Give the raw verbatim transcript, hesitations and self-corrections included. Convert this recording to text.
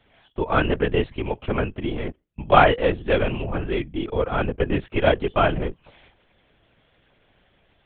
तो आंध्र प्रदेश की मुख्यमंत्री है वाई एस जगन मोहन रेड्डी और आंध्र प्रदेश के राज्यपाल है